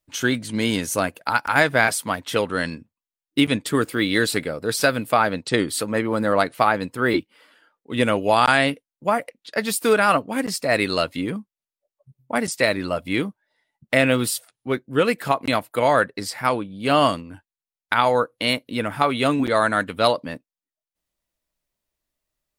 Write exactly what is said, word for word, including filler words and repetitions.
intrigues me is like, I, I've asked my children even two or three years ago, they're seven, five, and two. So maybe when they were like five and three, you know, why, why, I just threw it out. Why does daddy love you? Why does daddy love you? And it was, what really caught me off guard is how young our, you know, how young we are in our development.